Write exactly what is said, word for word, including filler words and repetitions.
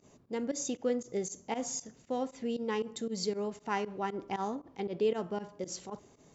Number sequence is S four three nine two zero five one L and the date of birth is fourth